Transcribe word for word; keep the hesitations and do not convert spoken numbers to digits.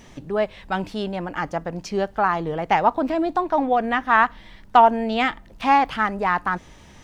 ด้วยบางทีเนี่ยมันอาจจะเป็นเชื้อกลายหรืออะไรแต่ว่าคนไข้ไม่ต้องกังวลนะคะตอนนี้แค่ทานยาตาม